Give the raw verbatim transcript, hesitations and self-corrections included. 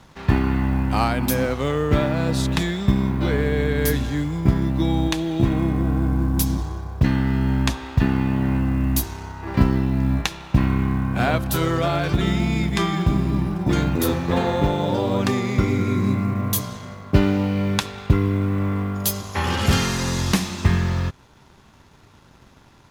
I never ask you where you go. After I leave you in the morning,